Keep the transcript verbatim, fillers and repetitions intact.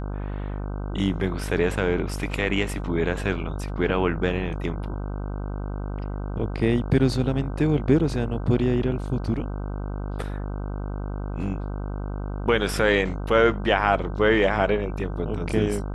Y me gustaría saber usted qué haría si pudiera hacerlo, si pudiera volver en el tiempo. Ok, pero solamente volver, o sea, no podría ir al futuro. Mm, Bueno, está bien, puede viajar, puede viajar en el tiempo, Ok, entonces.